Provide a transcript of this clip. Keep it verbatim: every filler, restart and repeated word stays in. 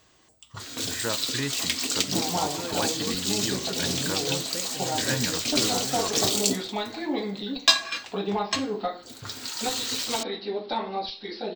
Сжав плечи, как будто ухватили ее, а не кого, Женя рассказал. Смонтирую и продемонстрирую, как... Значит, смотрите, вот там у нас штык.